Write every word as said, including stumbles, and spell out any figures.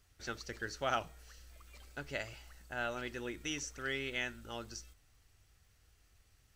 Jump stickers, wow. Okay, uh, let me delete these three, and I'll just